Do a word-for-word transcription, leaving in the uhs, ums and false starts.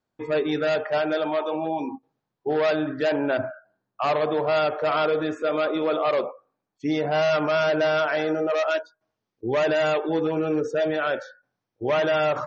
فإذا كان المضمون هو الجنة عرضها كعرض السماء والأرض فيها ما لا عين رأت ولا أذن سمعت ولا